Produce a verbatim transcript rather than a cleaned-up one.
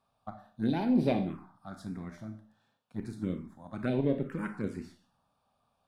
Langsamer als in Deutschland geht es nirgendwo. Aber darüber beklagt er sich.